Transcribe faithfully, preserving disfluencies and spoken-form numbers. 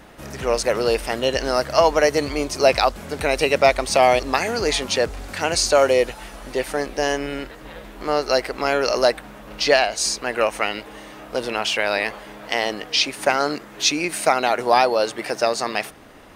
The girls got really offended, and they're like, oh, but I didn't mean to, like, I'll, can I take it back? I'm sorry. My relationship kind of started different than, like, my, like, Jess, my girlfriend, lives in Australia, and she found, she found out who I was because I was on my